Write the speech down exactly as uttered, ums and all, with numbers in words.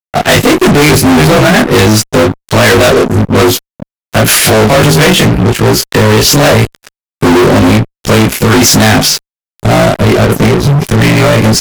I think the biggest news on that is the player that was at full participation, which was Darius Slay, who only played three snaps. Uh, I, I think it was three anyway against